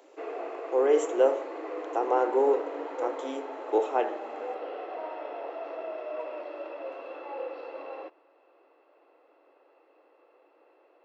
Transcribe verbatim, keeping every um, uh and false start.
Horace loves Tamago Kake Gohan.